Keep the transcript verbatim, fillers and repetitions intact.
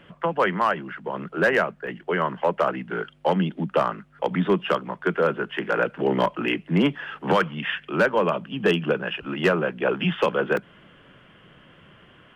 Tavaly májusban lejárt egy olyan határidő, ami után a bizottságnak kötelezettsége lett volna lépni, vagyis legalább ideiglenes jelleggel visszavezet